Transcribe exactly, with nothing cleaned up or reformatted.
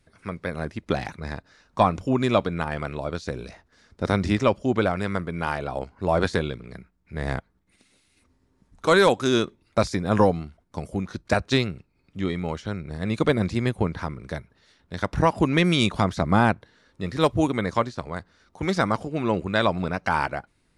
มันเป็นอะไรที่แปลกนะฮะก่อนพูดนี่เราเป็นนายมัน ร้อยเปอร์เซ็นต์ เลยแต่ทันทีที่เราพูดไปแล้วเนี่ยมันเป็นนายเรา ร้อยเปอร์เซ็นต์ เลยเหมือนกันนะฮะข้อที่หกคือตัดสินอารมณ์ของคุณคือ judging your emotion นะอันนี้ก็เป็นอันที่ไม่ควรทำเหมือนกันนะครับเพราะคุณไม่มีความสามารถอย่างที่เราพูดกันไปในข้อที่สองว่าคุณไม่สามารถควบคุมลมคุณได้หรอกเหมือนอากาศอะ